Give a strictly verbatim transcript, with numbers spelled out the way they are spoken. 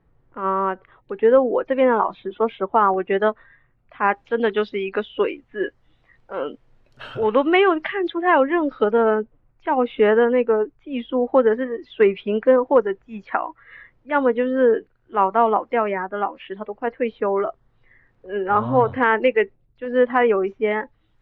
啊，我觉得我这边的老师，说实话，我觉得他真的就是一个水字，嗯，我都没有看出他有任何的教学的那个技术或者是水平跟或者技巧，要么就是老到老掉牙的老师，他都快退休了，嗯，然后哦，他那个就是他有一些。